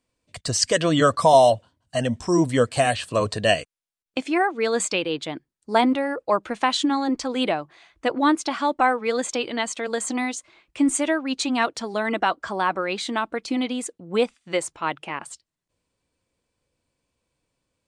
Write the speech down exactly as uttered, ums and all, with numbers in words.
to schedule your call and improve your cash flow today. If you're a real estate agent, lender, or professional in Toledo that wants to help our Real Estate Investor listeners, consider reaching out to learn about collaboration opportunities with this podcast.